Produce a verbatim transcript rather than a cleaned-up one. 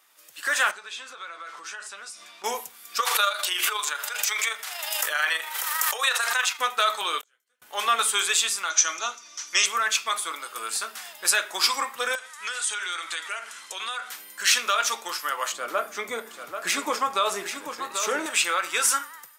Birkaç arkadaşınızla beraber koşarsanız bu çok daha keyifli olacaktır. Çünkü yani o yataktan çıkmak daha kolay olacaktır. Onlarla sözleşirsin akşamdan. Mecburen çıkmak zorunda kalırsın. Mesela koşu gruplarını söylüyorum tekrar. Onlar kışın daha çok koşmaya başlarlar. Çünkü kışın koşmak daha zevkli. Kışın koşmak daha Şöyle de bir şey var. Yazın